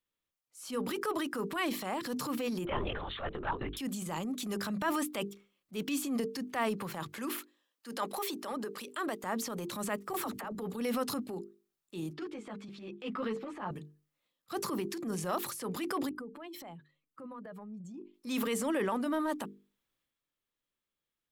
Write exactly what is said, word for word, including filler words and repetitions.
Sur bricobrico point f r, retrouvez les derniers grands choix de barbecue design qui ne crament pas vos steaks. Des piscines de toute taille pour faire plouf, tout en profitant de prix imbattables sur des transats confortables pour brûler votre peau. Et tout est certifié éco-responsable. Retrouvez toutes nos offres sur bricobrico point f r. Commande avant midi, livraison le lendemain matin.